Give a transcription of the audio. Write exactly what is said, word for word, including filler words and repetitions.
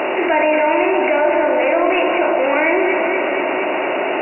but it only goes a little bit to orange.